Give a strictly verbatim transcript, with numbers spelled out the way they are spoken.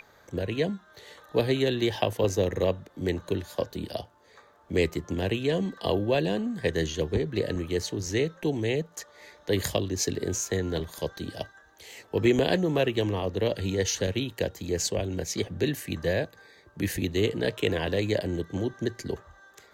مريم، وهي اللي حفظ الرب من كل خطيئة. ماتت مريم أولا، هذا الجواب، لأنه يسوع ذاته مات تيخلص الإنسان من الخطيئة. وبما أن مريم العذراء هي شريكة يسوع المسيح بالفداء، بفدائنا كان علي أن تموت مثله.